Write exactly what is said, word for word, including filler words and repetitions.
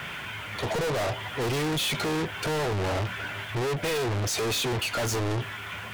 ところがエリウシクトーンはニューペイグの制止を聞かずに